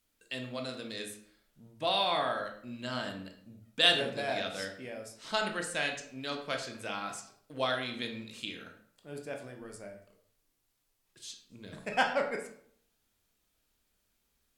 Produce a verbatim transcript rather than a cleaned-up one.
And one of them is bar none better the than best. The other. Yes. one hundred percent, no questions asked. Why are you even here? It was definitely rosé. No.